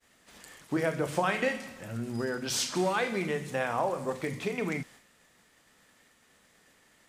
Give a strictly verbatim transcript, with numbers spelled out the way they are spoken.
We have defined it, and we're describing it now, and we're continuing.